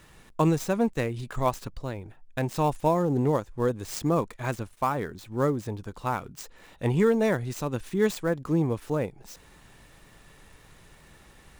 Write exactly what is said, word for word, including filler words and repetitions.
On the seventh day he crossed a plain, and saw far in the north where the smoke as of fires rose into the clouds, and here and there he saw the fierce red gleam of flames.